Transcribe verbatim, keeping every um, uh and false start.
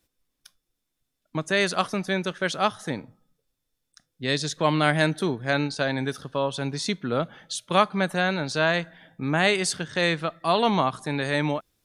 Mattheüs achtentwintig, vers achttien. Jezus kwam naar hen toe, hen zijn in dit geval zijn discipelen, sprak met hen en zei, mij is gegeven alle macht in de hemel